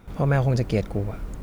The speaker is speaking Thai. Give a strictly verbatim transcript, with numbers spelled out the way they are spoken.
พ่อแม่คงจะเกลียดกูอะ